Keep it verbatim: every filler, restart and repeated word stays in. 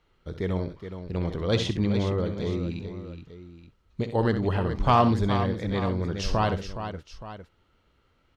Like they don't, they don't, they don't want the relationship anymore. Like they, or maybe we're having problems and they, and they don't want to try to, try to, try to.